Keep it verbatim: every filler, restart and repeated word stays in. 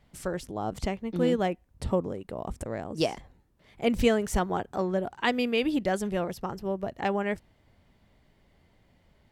first love technically, mm-hmm. like totally go off the rails. Yeah. And feeling somewhat a little, I mean, maybe he doesn't feel responsible, but I wonder if